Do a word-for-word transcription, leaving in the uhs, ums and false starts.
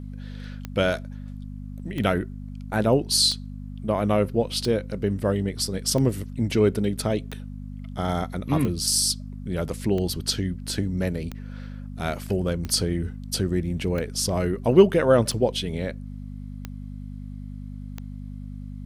But, you know, adults that I know have watched it have been very mixed on it. Some have enjoyed the new take, uh, and mm. others, you know, the flaws were too too many uh, for them to to really enjoy it. So I will get around to watching it.